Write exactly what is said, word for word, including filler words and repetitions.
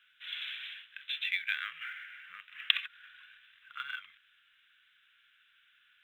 That's two down.